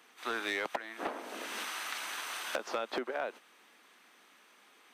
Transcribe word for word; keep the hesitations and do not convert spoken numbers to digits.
To the airplane. That's not too bad.